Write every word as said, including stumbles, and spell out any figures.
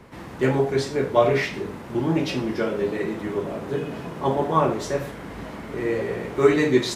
Demokrasi ve barıştı. Bunun için mücadele ediyorlardı. Ama maalesef e, öyle bir